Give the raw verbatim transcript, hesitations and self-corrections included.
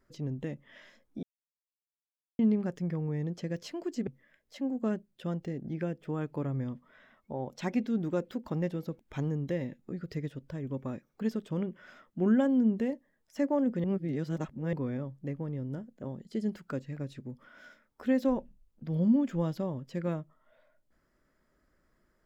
지는데 님 같은 경우에는 제가 친구 집에 친구가 저한테 네가 좋아할 거라며 어, 자기도 누가 툭 건네줘서 봤는데 어, 이거 되게 좋다 읽어봐. 그래서 저는 몰랐는데 세 권을 그냥 이어서 다 본 거예요. 네 권이었나? 어, 시즌이까지 해가지고. 그래서 너무 좋아서 제가